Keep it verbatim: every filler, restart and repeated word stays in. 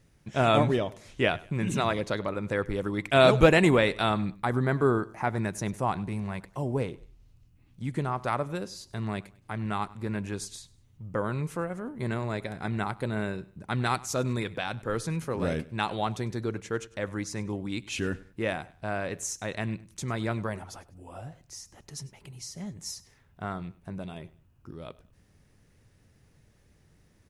Um, Aren't we all? Yeah. It's not like I talk about it in therapy every week. Uh, nope. But anyway, um, I remember having that same thought and being like, oh, wait, you can opt out of this? And like, I'm not going to just burn forever. You know, like I, I'm not going to, I'm not suddenly a bad person for like right. not wanting to go to church every single week. Sure. Yeah. Uh, it's, I, and to my young brain, I was like, what? That doesn't make any sense. Um, and then I grew up.